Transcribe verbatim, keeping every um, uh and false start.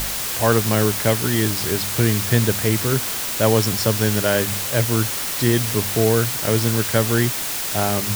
part of my recovery is, is putting pen to paper. That wasn't something that I ever did before I was in recovery. Um,